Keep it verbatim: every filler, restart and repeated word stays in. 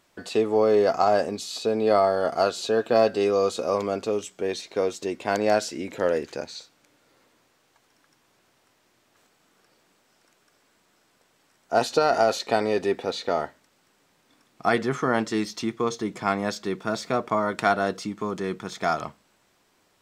Te voy a enseñar acerca de los elementos básicos de cañas y carretas. Esta es caña de pescar. Hay diferentes tipos de cañas de pesca para cada tipo de pescado.